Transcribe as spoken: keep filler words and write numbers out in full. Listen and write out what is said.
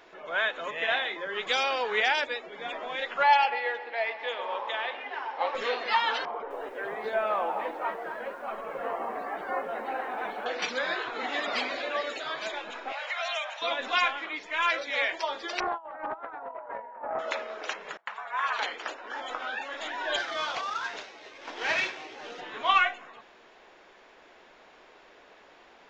Wet, okay, there you go. We have it. We got quite a crowd here today, too, okay? There you go. Give a little clap to these guys here. Come on, Jimmy.